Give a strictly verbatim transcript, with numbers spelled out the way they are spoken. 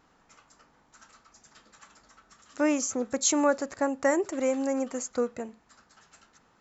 выясни почему этот контент временно недоступен